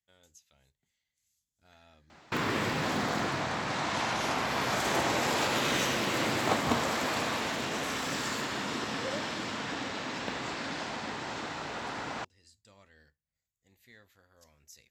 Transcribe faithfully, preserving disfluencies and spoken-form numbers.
That's fine. Um... His daughter in fear for her own safety.